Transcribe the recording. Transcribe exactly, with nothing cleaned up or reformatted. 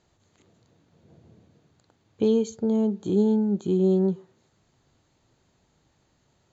песня динь динь